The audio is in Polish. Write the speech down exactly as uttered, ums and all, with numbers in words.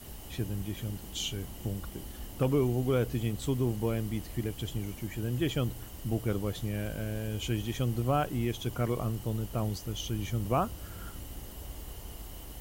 siedemdziesiąt trzy punkty. To był w ogóle tydzień cudów, bo Embiid chwilę wcześniej rzucił siedemdziesiąt, Booker właśnie sześćdziesiąt dwa i jeszcze Karl Anthony Towns też sześćdziesiąt dwa.